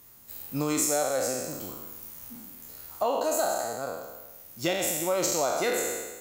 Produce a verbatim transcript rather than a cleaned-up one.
Но и своеобразие культуры. А указать, как народ. Я не сомневаюсь, что отец